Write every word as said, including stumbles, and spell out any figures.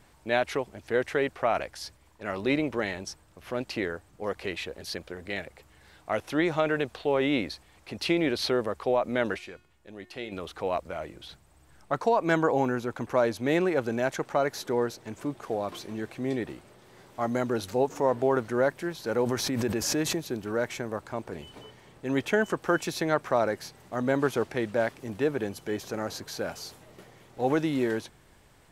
natural, and fair trade products in our leading brands of Frontier, Orcacia, and Simply Organic. Our three hundred employees continue to serve our co-op membership and retain those co-op values. Our co-op member owners are comprised mainly of the natural product stores and food co-ops in your community. Our members vote for our board of directors that oversee the decisions and direction of our company. In return for purchasing our products, our members are paid back in dividends based on our success. Over the years,